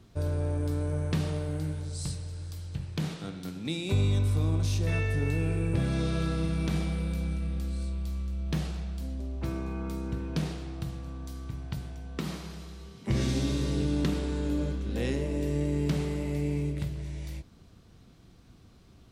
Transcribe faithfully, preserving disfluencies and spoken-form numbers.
And a need for the shepherds,